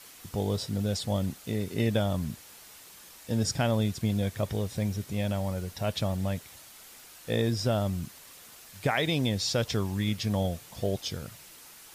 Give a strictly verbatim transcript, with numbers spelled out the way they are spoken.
people listen to this one. It, it um, and this kind of leads me into a couple of things at the end I wanted to touch on. Like, is um, guiding is such a regional culture.